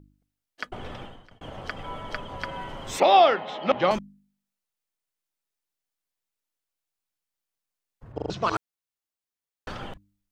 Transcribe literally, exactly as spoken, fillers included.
Swords! No jump!